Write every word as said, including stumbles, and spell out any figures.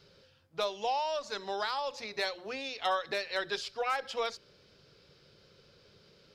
The laws and morality that we are that are described to us